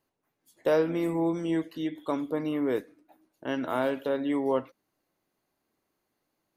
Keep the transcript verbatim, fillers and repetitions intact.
Tell me whom you keep company with, and I'll tell you what